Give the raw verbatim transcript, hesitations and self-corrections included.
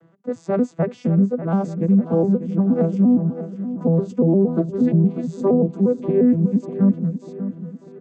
Dissatisfaction at last getting close to Jean caused all that was in his soul to appear in his countenance.